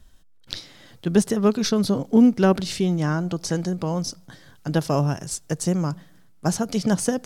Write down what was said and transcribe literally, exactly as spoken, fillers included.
Du bist ja wirklich schon so unglaublich vielen Jahren Dozentin bei uns an der V H S. Erzähl mal, was hat dich nach selbst